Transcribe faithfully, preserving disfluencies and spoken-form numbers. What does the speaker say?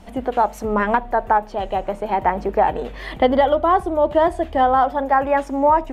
Tetap semangat, tetap jaga kesehatan juga nih. Dan tidak lupa semoga segala urusan kalian semua juga